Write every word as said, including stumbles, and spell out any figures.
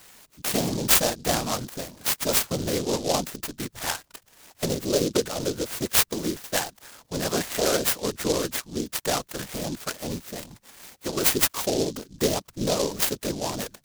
came and sat down on things just when they were wanted to be packed, and it labored under the fixed belief that whenever Harris or George reached out their hand for anything, it was his cold, damp nose that they wanted.